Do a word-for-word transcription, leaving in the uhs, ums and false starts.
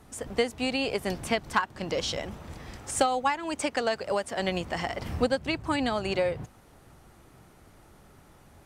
This beauty is in tip-top condition. So why don't we take a look at what's underneath the hood? With a three point oh liter